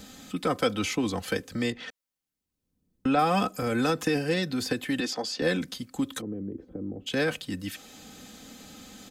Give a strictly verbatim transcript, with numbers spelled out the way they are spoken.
tout un tas de choses en fait. Mais là, euh, l'intérêt de cette huile essentielle qui coûte quand même extrêmement cher, qui est difficile